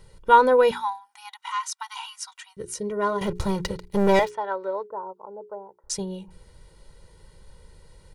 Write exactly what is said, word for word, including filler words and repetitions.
But on their way home, they had to pass by the hazel tree that Cinderella had planted, and there sat a little dove on the branch singing.